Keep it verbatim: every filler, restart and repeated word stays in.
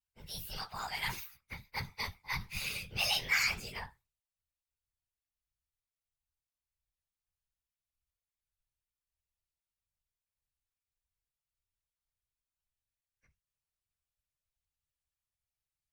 Bellissimo, povero. Me lo immagino.